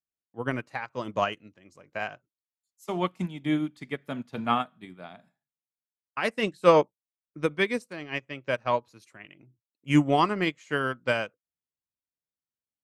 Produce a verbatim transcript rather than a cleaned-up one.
we're going to tackle and bite and things like that. So what can you do to get them to not do that? I think so. The biggest thing I think that helps is training. You want to make sure that